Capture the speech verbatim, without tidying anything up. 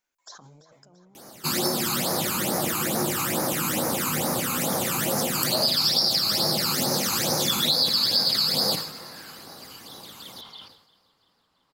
尋日咁。